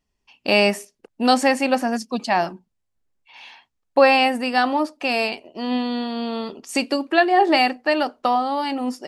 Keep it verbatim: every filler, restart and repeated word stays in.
Es, no sé si los has escuchado. Pues digamos que mm, si tú planeas leértelo todo en un,